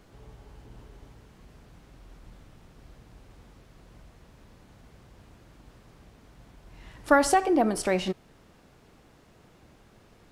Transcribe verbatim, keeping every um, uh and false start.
For our second demonstration,